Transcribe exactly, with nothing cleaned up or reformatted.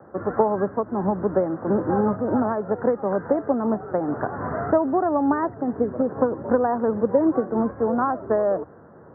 такого висотного будинку, навіть закритого типу, намистинка. Це обурило мешканців всіх прилеглих будинків, тому що у нас